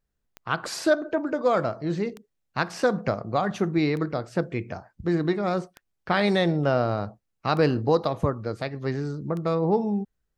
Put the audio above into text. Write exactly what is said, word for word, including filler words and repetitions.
acceptable to God. You see, accept. God should be able to accept it. Because Cain and uh, Abel both offered the sacrifices, but uh, whom